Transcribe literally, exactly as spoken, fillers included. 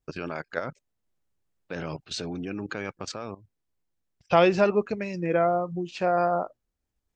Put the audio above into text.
situación acá, pero pues según yo nunca había pasado. ¿Sabes algo que me genera mucha,